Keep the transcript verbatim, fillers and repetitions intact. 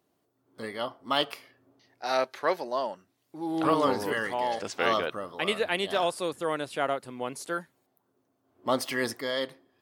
There you go. Mike? Uh, Provolone. Ooh, Provolone is very call. good. That's very good. Provolone. I need to, I need yeah. to also throw in a shout out to Munster. Munster is good.